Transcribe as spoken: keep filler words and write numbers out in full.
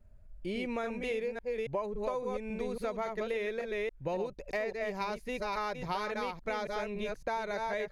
ई मंदिर बहुतो हिंदू सभक लेल बहुत ऐतिहासिक आ धार्मिक प्रासंगिकता रखैत